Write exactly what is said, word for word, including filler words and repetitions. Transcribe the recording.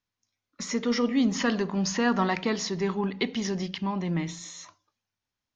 C'est aujourd'hui une salle de concert dans laquelle se déroulent épisodiquement des messes.